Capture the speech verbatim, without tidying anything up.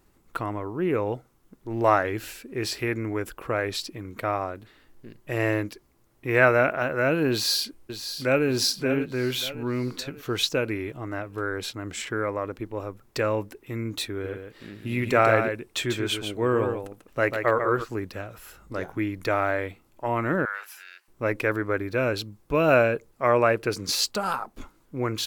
comma, real life is hidden with Christ in God. Hmm. And yeah, that that is that is that, there's that room is, to, for study on that verse, and I'm sure a lot of people have delved into it. Mm-hmm. You, you died, died to, to this, this world, world like, like our, our earthly death, like yeah. we die on earth, like everybody does. But our life doesn't stop when